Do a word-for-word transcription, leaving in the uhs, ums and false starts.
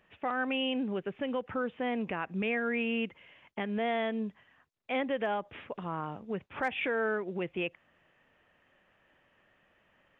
farming, was a single person, got married, and then ended up uh, with pressure with the